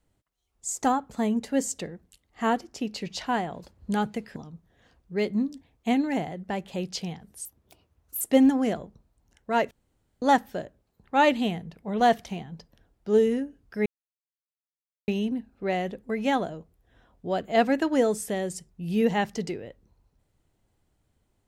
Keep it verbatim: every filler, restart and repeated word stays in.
Stop Playing Twister, How to Teach Your Child, Not the Curriculum. Written and read by Kay Chance. Spin the wheel. Right, left foot, right hand or left hand, blue, green, green, red, or yellow. Whatever the wheel says, you have to do it.